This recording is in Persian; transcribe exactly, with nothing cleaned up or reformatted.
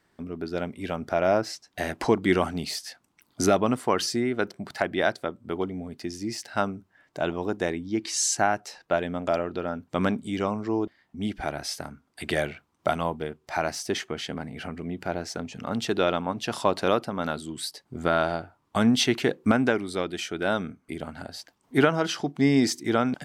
رو بذارم ایران پرست پر بیراه نیست. زبان فارسی و طبیعت و به قولی محیط زیست هم در واقع در یک سطح برای من قرار دارن و من ایران رو میپرستم. اگر بنا به پرستش باشه من ایران رو میپرستم، چون آنچه دارم، آنچه خاطرات من از اوست و آنچه که من در او زاده شدم ایران هست. ایران حالش خوب نیست، ایران